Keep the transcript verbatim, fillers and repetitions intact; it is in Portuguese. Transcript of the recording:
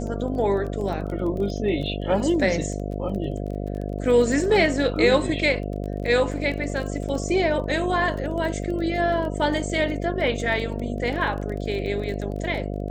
do morto lá. Cruzes. Os pés. Cruzes mesmo. Cruzes. Eu fiquei... Eu fiquei pensando, se fosse eu, eu, eu acho que eu ia falecer ali também. Já iam me enterrar, porque eu ia ter um treco.